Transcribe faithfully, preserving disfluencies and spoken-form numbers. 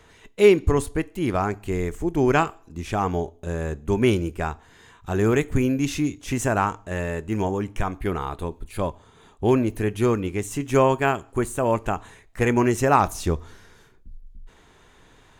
E in prospettiva anche futura, diciamo eh, domenica alle ore quindici, ci sarà eh, di nuovo il campionato, cioè ogni tre giorni che si gioca, questa volta Cremonese-Lazio.